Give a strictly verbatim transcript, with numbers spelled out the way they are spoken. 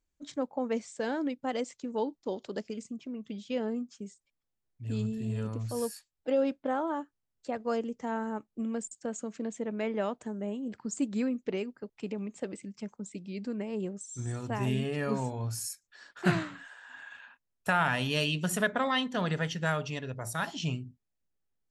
continuou conversando e parece que voltou todo aquele sentimento de antes. Meu E ele falou Deus. pra eu ir pra lá. Que agora ele tá numa situação financeira melhor também. Ele conseguiu o emprego, que eu queria muito saber se ele tinha conseguido, né? E eu Meu saí, tipo, Deus. Tá, e aí você vai pra lá então? Ele vai te dar o dinheiro da passagem?